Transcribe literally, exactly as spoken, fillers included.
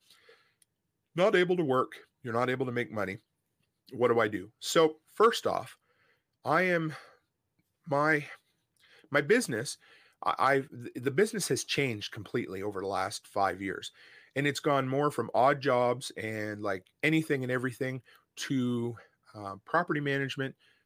Not able to work. You're not able to make money. What do I do? So first off, I am my, my business. I, the business has changed completely over the last five years, and it's gone more from odd jobs and like anything and everything to uh, property management,